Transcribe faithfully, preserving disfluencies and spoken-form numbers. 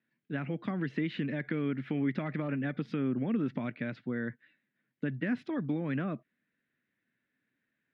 that whole conversation echoed from what we talked about in episode one of this podcast, where the Death Star blowing up